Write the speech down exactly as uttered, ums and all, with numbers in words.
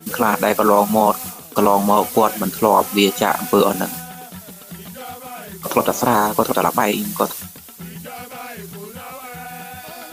คลาดได้ก็ลองหมดก็ลองมากวดมันทลอบเบียจ่าเปิดอันนั้นก็ทลอดตะซาก็ทลอดตะละใบก็